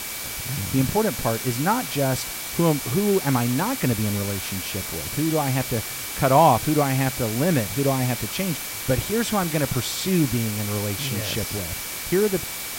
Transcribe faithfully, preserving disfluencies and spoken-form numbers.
The important part is not just who am, who am I not going to be in relationship with? Who do I have to cut off? Who do I have to limit? Who do I have to change? But here's who I'm going to pursue being in relationship yes. with. Here are the